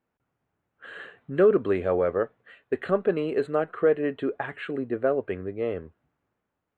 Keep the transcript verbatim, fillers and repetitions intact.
Notably, however, the company is not credited to actually developing the game.